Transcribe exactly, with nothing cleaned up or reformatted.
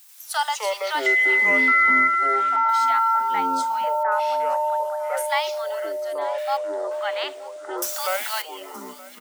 चलचित्र समस्याहरूलाई छोएता यसलाई मनोरञ्जनात्मक ढङ्गले प्रस्तुत गरिएको